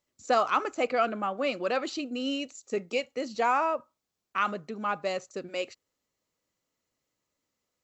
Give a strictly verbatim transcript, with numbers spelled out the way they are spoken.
So I'm going to take her under my wing. Whatever she needs to get this job, I'm going to do my best to make